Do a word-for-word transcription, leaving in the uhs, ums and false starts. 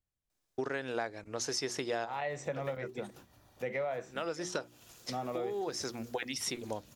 Gurren Lagann. No sé si ese ya. Ah, ese no lo he visto. ¿De qué va ese? ¿No lo has visto? No, no lo he visto. Uh, ese es buenísimo.